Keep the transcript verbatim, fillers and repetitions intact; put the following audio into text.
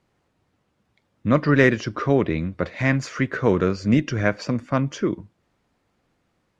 Not related to coding, but hands-free coders need to have some fun too.